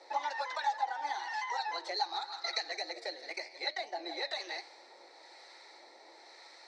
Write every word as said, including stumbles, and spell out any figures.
మమ్మల్ని కొట్టుబడేస్తారు అన్నయ్య. చెల్లమ్మా లెక్క లెక్క లెక్క చెల్లి లెక్క ఏటైంది అమ్మ ఏటైంది?